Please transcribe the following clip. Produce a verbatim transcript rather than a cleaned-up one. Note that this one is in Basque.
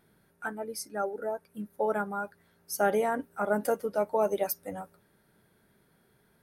Analisi laburrak, infogramak, sarean arrantzatutako adierazpenak.